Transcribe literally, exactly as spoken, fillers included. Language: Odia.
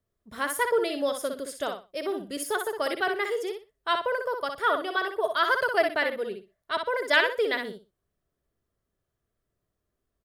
ଭାଷାକୁ ନେଇ ମୁଁ ଅସନ୍ତୁଷ୍ଟ ଏବଂ ବିଶ୍ୱାସ କରିପାରୁ ନାହିଁ ଯେ ଆପଣଙ୍କ କଥା ଅନ୍ୟମାନଙ୍କୁ ଆହତ କରିପାରେ ବୋଲି ଆପଣ ଜାଣନ୍ତି ନାହିଁ।